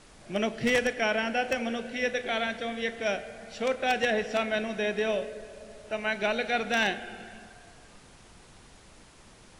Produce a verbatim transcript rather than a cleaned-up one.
ਮਨੁੱਖੀ ਅਧਿਕਾਰਾਂ ਦਾ ਤੇ ਮਨੁੱਖੀ ਅਧਿਕਾਰਾਂ ਚੋਂ ਵੀ ਇੱਕ ਛੋਟਾ ਜਿਹਾ ਹਿੱਸਾ ਮੈਨੂੰ ਦੇ ਦਿਓ ਤਾਂ ਮੈਂ ਗੱਲ ਕਰਦਾ